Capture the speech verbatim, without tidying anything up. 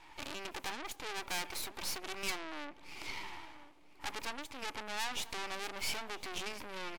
И не потому, что я какая-то суперсовременная, а потому что я поняла, что, наверное, всем в этой жизни